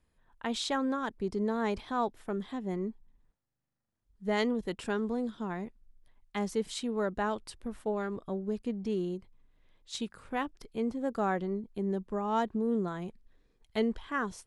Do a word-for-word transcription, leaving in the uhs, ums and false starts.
I shall not be denied help from heaven." Then, with a trembling heart, as if she were about to perform a wicked deed, she crept into the garden in the broad moonlight and passed